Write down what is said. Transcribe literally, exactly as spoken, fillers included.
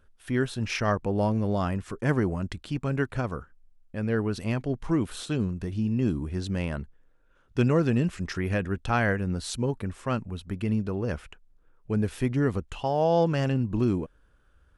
fierce and sharp along the line for everyone to keep under cover, and there was ample proof soon that he knew his man. The Northern infantry had retired, and the smoke in front was beginning to lift, when the figure of a tall man in blue